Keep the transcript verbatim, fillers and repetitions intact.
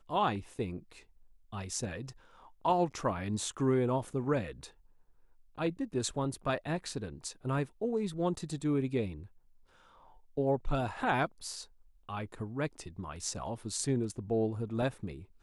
"I think," I said, "I'll try and screw it off the red." I did this once by accident, and I've always wanted to do it again. Or perhaps, I corrected myself as soon as the ball had left me,